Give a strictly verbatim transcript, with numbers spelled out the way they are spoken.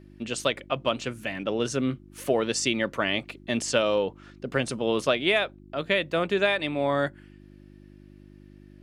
just like a bunch of vandalism for the senior prank. And so the principal was like, yep, yeah, okay, don't do that anymore.